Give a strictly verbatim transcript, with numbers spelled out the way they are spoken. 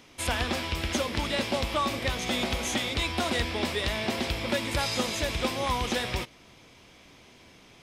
Sen, čo bude potom, každý tuší, nikto nepovie, veď za to všetko môže.